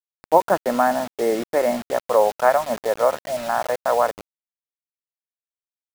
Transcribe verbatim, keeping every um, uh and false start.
Pocas semanas de diferencia provocaron el terror en la retaguardia.